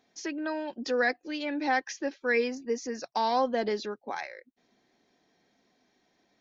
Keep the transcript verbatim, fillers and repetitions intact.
signal directly impacts the phrase "This is all that is required".